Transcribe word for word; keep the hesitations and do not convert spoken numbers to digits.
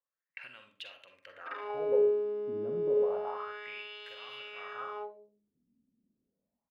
धनं जातं तदा नन्दमालाः ते ग्राहकाः